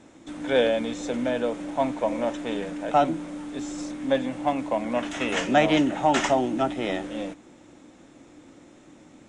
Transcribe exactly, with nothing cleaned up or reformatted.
Grain is made of Hong Kong, not here. I think it's made in Hong Kong, not here. Made no. in Hong Kong, not here. Yeah.